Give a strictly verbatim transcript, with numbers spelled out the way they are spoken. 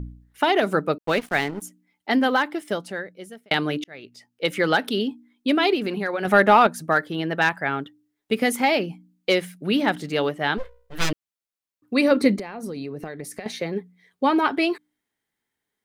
fight over book boyfriends, and the lack of filter is a family trait. If you're lucky, you might even hear one of our dogs barking in the background. Because hey, if we have to deal with them, we hope to dazzle you with our discussion while not being